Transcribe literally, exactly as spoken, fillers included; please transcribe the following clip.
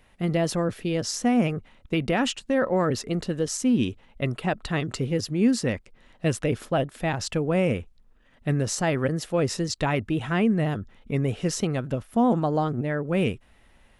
And as Orpheus sang, they dashed their oars into the sea and kept time to his music as they fled fast away. And the sirens' voices died behind them in the hissing of the foam along their way.